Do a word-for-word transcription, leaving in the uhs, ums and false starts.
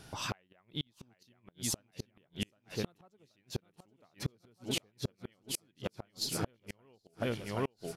海洋艺术金门三天两夜。那它这个行程的主打特色是全程没有自理餐食，还有牛肉火，还有牛肉火